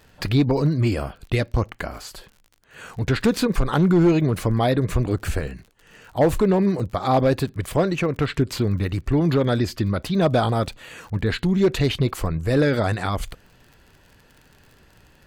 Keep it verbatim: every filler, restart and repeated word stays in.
Geber und mehr, der Podcast. Unterstützung von Angehörigen und Vermeidung von Rückfällen. Aufgenommen und bearbeitet mit freundlicher Unterstützung der Diplomjournalistin Martina Bernhard und der Studiotechnik von Welle Rhein-Erft.